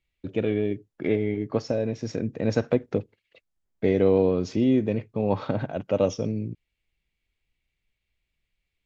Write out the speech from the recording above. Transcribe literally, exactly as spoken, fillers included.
cualquier eh, cosa en ese, sen- en ese aspecto. Pero sí, tenés como harta razón.